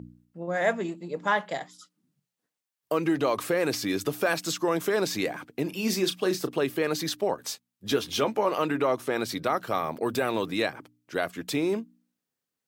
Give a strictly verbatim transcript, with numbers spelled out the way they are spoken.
wherever you get your podcast. Underdog Fantasy is the fastest growing fantasy app and easiest place to play fantasy sports. Just jump on underdog fantasy dot com or download the app. Draft your team,